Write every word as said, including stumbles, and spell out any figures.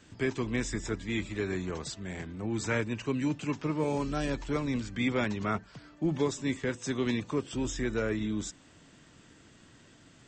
petog mjeseca dvije hiljade osme. U zajedničkom jutru prvo o najaktuelnijim zbivanjima u Bosni i Hercegovini kod susjeda i u